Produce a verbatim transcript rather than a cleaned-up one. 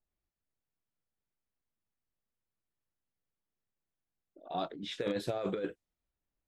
A- İşte mesela böyle